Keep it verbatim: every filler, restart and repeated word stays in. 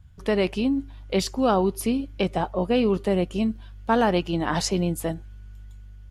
urterekin eskua utzi eta hogei urterekin palarekin hasi nintzen.